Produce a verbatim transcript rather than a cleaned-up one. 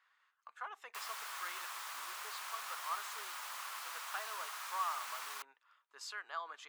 I'm trying to think of something creative to do with this one, but honestly, with a title like Prom, I mean, there's certain elements you